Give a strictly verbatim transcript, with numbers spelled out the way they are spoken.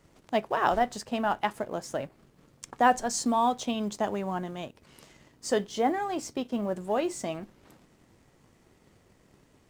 Like, wow, that just came out effortlessly. That's a small change that we want to make. So generally speaking with voicing,